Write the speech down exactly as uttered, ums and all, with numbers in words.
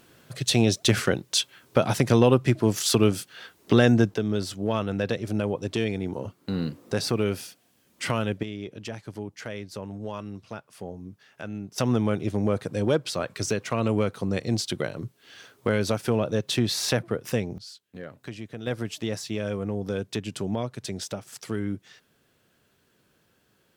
Marketing is different, but I think a lot of people have sort of blended them as one, and they don't even know what they're doing anymore. Mm. They're sort of trying to be a jack of all trades on one platform, and some of them won't even work at their website because they're trying to work on their Instagram, whereas I feel like they're two separate things. Yeah, because you can leverage the S E O and all the digital marketing stuff through